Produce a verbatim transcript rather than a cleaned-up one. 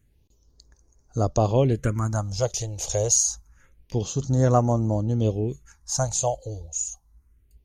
La parole est à Madame Jacqueline Fraysse, pour soutenir l'amendement numéro cinq cent onze.